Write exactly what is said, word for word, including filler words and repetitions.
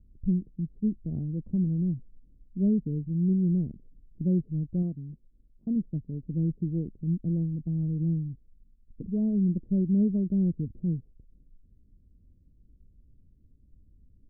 Pinks and sweetbriar were common enough, roses and mignonettes for those who had gardens, honeysuckle for those who walked along the bowery lanes, but wearing and betrayed no vulgarity of taste.